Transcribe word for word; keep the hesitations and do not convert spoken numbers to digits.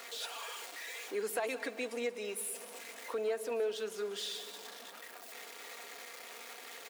E usei o que a Bíblia disse: conhece o meu Jesus.